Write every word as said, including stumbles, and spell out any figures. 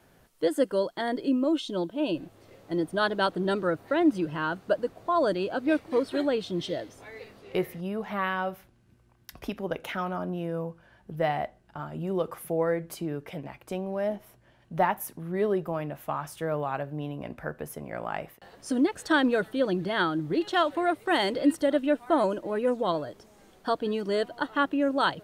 physical and emotional pain. And it's not about the number of friends you have, but the quality of your close relationships. If you have people that count on you, that uh, you look forward to connecting with, that's really going to foster a lot of meaning and purpose in your life. So next time you're feeling down, reach out for a friend instead of your phone or your wallet, helping you live a happier life.